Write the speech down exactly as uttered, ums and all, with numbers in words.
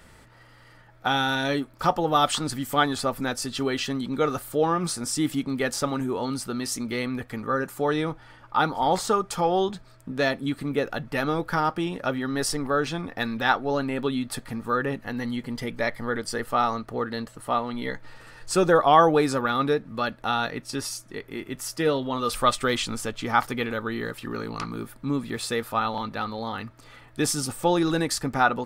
A uh, couple of options if you find yourself in that situation. You can go to the forums and see if you can get someone who owns the missing game to convert it for you. I'm also told that you can get a demo copy of your missing version, and that will enable you to convert it, and then you can take that converted save file and port it into the following year. So there are ways around it, but uh, it's just it, it's still one of those frustrations that you have to get it every year if you really want to move move your save file on down the line. This is a fully Linux compatible